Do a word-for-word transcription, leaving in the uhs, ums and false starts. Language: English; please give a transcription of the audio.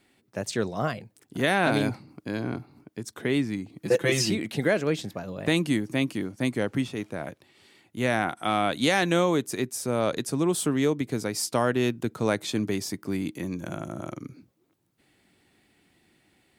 that's your line. Yeah. I mean, yeah. It's crazy. It's crazy. It's Congratulations, by the way. Thank you. Thank you. Thank you. I appreciate that. Yeah. Uh, yeah, no, it's it's uh, it's a little surreal because I started the collection basically in um,